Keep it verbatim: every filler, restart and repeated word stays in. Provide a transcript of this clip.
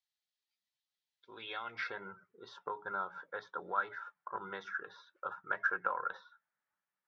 Leontian is spoken of as the wife or mistress of Metrodorus.